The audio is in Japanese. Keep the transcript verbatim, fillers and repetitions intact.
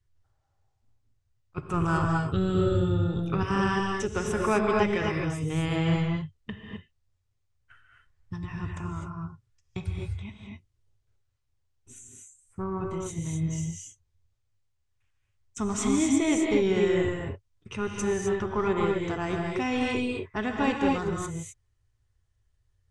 大人。うーん。わあ、ちょっとそこは見たくなりますね。なるほど。え、そうですね。その先生っていう共通のところで言ったら、一回アルバイトなんです